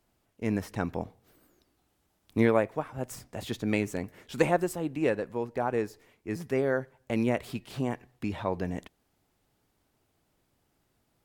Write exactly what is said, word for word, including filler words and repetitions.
in this temple. And you're like, wow, that's that's just amazing. So they have this idea that both God is, is there and yet he can't be held in it.